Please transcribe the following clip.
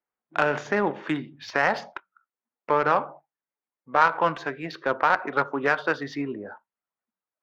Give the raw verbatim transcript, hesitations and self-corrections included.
El seu fill Cest, però, va aconseguir escapar i refugiar-se a Sicília.